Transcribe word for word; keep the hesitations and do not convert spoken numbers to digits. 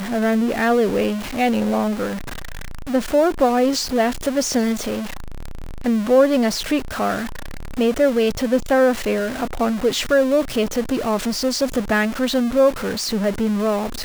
around the alleyway any longer. The four boys left the vicinity, and boarding a streetcar, made their way to the thoroughfare upon which were located the offices of the bankers and brokers who had been robbed.